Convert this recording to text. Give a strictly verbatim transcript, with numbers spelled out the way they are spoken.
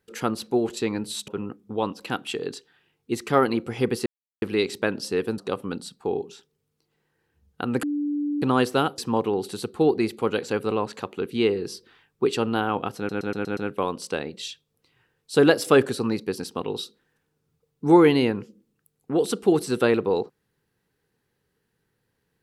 transporting and stopping once captured is currently prohibitively expensive and government support. And the government recognised that models to support these projects over the last couple of years, which are now at an advanced stage. So let's focus on these business models. Rory and Ian, what support is available